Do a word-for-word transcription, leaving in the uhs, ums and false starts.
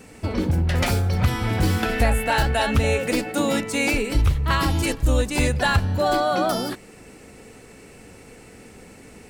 Festa da negritude, atitude da cor.